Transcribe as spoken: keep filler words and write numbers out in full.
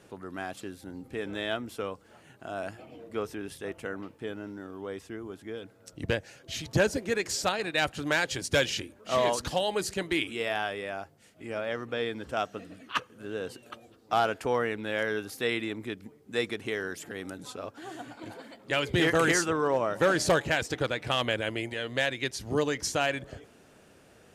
their matches and pin them. So uh, go through the state tournament pinning her way through was good. You bet. She doesn't get excited after the matches, does she? She's oh, as calm as can be. Yeah, yeah. You know, everybody in the top of the auditorium there, the stadium, could they could hear her screaming. So yeah, I was being hear, very hear the roar. Very sarcastic with that comment. I mean, uh, Maddie gets really excited.